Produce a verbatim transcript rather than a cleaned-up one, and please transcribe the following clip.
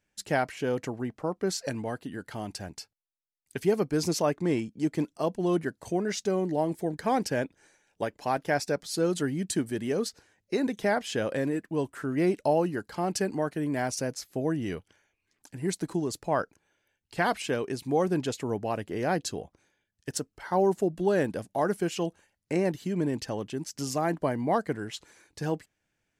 Capsho to repurpose and market your content. If you have a business like me, you can upload your cornerstone long-form content, like podcast episodes or YouTube videos, into Capsho, and it will create all your content marketing assets for you. And here's the coolest part. Capsho is more than just a robotic A I tool. It's a powerful blend of artificial and human intelligence designed by marketers to help